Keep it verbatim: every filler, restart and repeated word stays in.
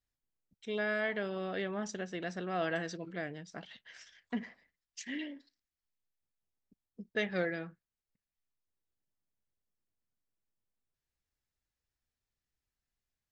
Claro, íbamos a hacer así las salvadoras de su cumpleaños. Arre. Te juro.